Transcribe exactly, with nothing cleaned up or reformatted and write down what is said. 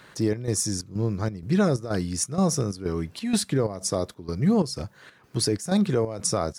Yerine siz bunun hani biraz daha iyisini alsanız ve o iki yüz kilowatt saat kullanıyor olsa bu seksen kilowatt saat